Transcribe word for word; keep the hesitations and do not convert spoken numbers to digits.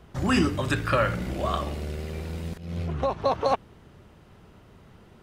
Wheel of the car. Wow.